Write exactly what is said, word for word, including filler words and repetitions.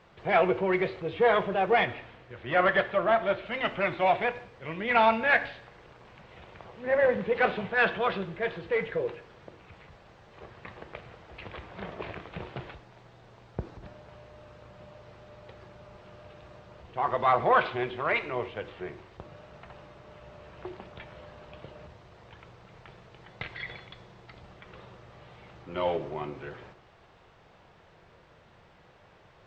Hell, before he gets to the sheriff for that ranch. If he ever gets the Rattler's fingerprints off it, it'll mean our necks. Maybe we can pick up some fast horses and catch the stagecoach. Talk about horse sense, there ain't no such thing. No wonder.